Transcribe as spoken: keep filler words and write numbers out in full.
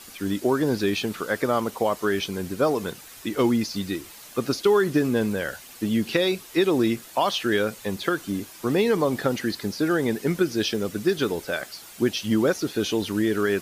through the Organization for Economic Cooperation and Development, the O E C D. But the story didn't end there. The U K, Italy, Austria, and Turkey remain among countries considering an imposition of a digital tax, which U S officials reiterated